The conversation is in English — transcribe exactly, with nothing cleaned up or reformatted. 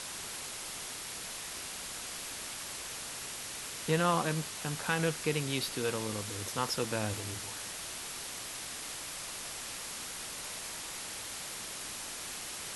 You know, I'm I'm kind of getting used to it a little bit. It's not so bad anymore.